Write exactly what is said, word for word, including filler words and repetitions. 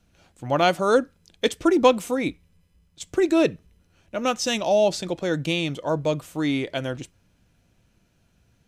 From what I've heard, it's pretty bug-free. It's pretty good. Now, I'm not saying all single-player games are bug-free and they're just